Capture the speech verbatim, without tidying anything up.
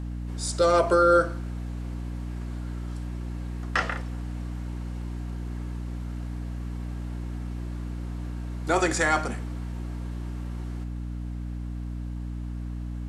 stopper, nothing's happening.